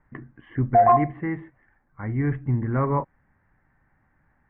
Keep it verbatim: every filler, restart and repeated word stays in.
super ellipses are used in the logo.